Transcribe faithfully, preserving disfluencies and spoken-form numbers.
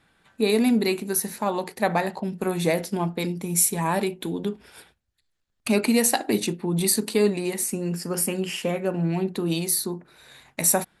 E aí eu lembrei que você falou que trabalha com um projeto numa penitenciária e tudo. Eu queria saber, tipo, disso que eu li, assim, se você enxerga muito isso, essa